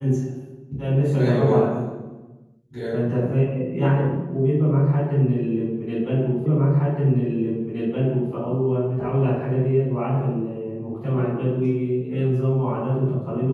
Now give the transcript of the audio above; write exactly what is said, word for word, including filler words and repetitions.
انسى، نسى اجربه على ايوه. فكره. جامد. فانت ف... يعني وبيبقى معاك حد من ال... من البدو، بيبقى معاك حد من ال... من البدو، فهو متعود على الحاجه ديت، وعارف المجتمع البدوي ايه نظامه وعاداته وتقاليده.